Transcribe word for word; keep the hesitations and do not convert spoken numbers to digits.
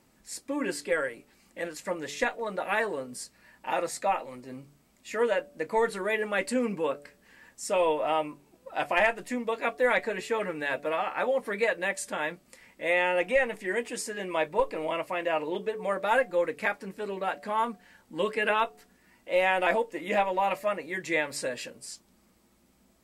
Spudiscary, and it's from the Shetland Islands out of Scotland. And sure, that the chords are right in my tune book. So um, if I had the tune book up there, I could have showed him that, but I, I won't forget next time. And again, if you're interested in my book and want to find out a little bit more about it, go to captain fiddle dot com, look it up, and I hope that you have a lot of fun at your jam sessions.